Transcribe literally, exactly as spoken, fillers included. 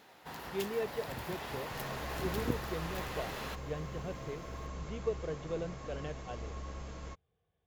केनियाचे अध्यक्ष Uhuru Kenyatta यांच्या हस्ते दीप प्रज्वलन करण्यात आले.